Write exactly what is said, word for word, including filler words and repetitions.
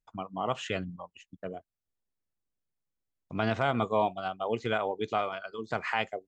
ما ما اعرفش يعني، ما- مش متابع. ما انا فاهمك اه، ما انا ما قلت لا هو بيطلع، انا قلت الحاجه